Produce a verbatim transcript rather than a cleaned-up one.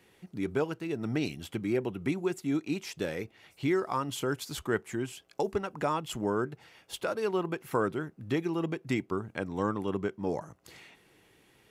the ability and the means to be able to be with you each day here on Search the Scriptures, open up God's Word, study a little bit further, dig a little bit deeper, and learn a little bit more.